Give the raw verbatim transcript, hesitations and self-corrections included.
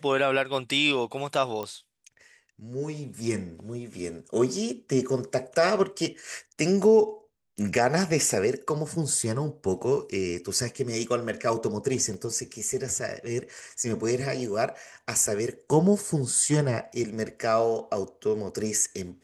Poder hablar contigo. ¿Cómo estás vos? Muy bien, muy bien. Oye, te contactaba porque tengo ganas de saber cómo funciona un poco. Eh, tú sabes que me dedico al mercado automotriz, entonces quisiera saber si me pudieras ayudar a saber cómo funciona el mercado automotriz en